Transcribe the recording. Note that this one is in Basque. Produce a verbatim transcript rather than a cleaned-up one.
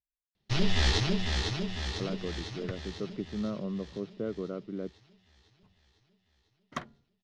Halakorik, beraz, etorkizuna ondo josteak korapilatu.